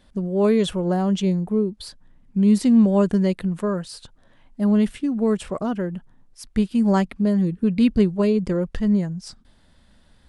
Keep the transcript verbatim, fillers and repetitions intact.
The warriors were lounging in groups, musing more than they conversed, and when a few words were uttered, speaking like men who, who deeply weighed their opinions.